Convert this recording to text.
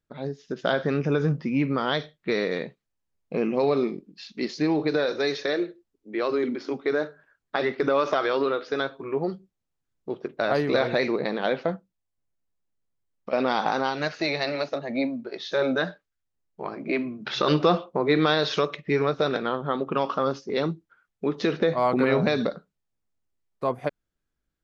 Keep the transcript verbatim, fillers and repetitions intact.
بحس ساعات ان انت لازم تجيب معاك آه، اللي هو ال... بيصيروا كده زي شال، بيقعدوا يلبسوه كده، حاجة كده واسعة بيقعدوا لابسينها كلهم، وبتبقى ايوه، شكلها ايوه. حلو يعني، عارفها. فانا انا عن نفسي يعني مثلا هجيب الشال ده، وهجيب شنطة، وهجيب معايا اشراك كتير مثلا لان انا ممكن اقعد خمس ايام، وتيشيرتات اه كده. ومايوهات بقى. طب